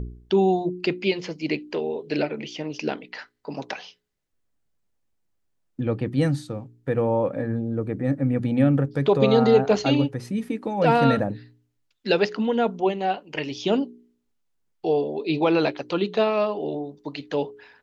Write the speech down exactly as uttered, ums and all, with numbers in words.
¿Tú qué piensas directo de la religión islámica como tal? Lo que pienso, pero el- lo que pien- en mi opinión ¿Tu respecto opinión a directa algo sí? específico o en Ah, general. ¿la ves como una buena religión o igual a la católica o un poquito